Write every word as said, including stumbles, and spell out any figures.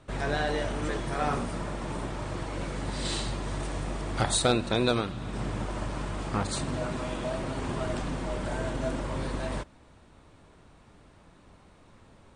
حلال من حرام. أحسنت. عندما